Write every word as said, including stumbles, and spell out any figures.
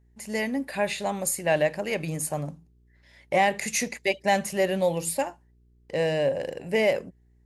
beklentilerinin karşılanmasıyla alakalı ya bir insanın. Eğer küçük beklentilerin olursa e, ve